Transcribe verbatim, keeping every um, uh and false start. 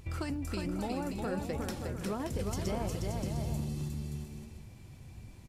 Couldn't be more perfect. Drive it today.